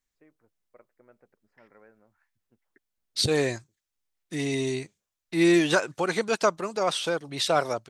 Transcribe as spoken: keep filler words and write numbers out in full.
Sí, pues prácticamente te puse al revés, ¿no? Sí. Y, y ya, por ejemplo, esta pregunta va a ser bizarra,